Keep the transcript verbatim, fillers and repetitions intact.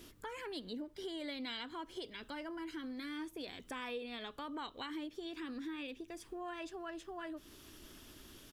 ก้อยทำอย่างนี้ทุกทีเลยนะแล้วพอผิดนะก้อยก็มาทำหน้าเสียใจเนี่ยแล้วก็บอกว่าให้พี่ทำให้พี่ก็ช่วยช่วยช่วยทุก